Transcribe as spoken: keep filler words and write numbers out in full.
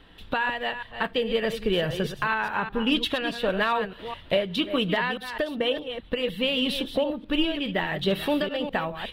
para atender as crianças. A, a Política Nacional é, de Cuidados também prevê isso como prioridade, é fundamental.